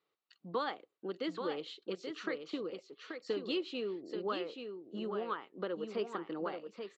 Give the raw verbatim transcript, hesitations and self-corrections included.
But with this but wish, it's a trick wish, to it. It's a trick so it gives you so what gives you, you what want, but it would take want, something away. It would take